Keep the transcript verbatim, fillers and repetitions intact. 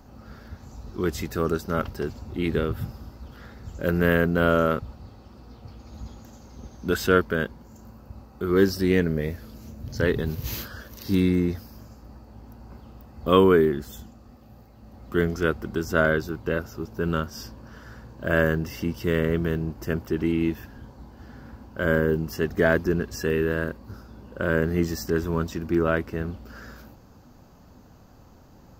which he told us not to eat of. And then uh, the serpent, who is the enemy, Satan, he always brings out the desires of death within us. And he came and tempted Eve and said God didn't say that, and he just doesn't want you to be like him.